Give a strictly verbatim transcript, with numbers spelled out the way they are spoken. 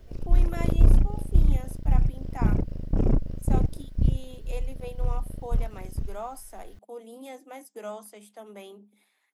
com imagens fofinhas para pintar. Só que e ele vem numa folha mais grossa e com linhas mais grossas também.